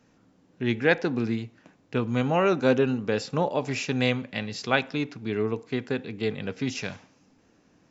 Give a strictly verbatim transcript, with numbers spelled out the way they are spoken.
regrettably the memorial garden bears no official name and is likely to be relocated again in the future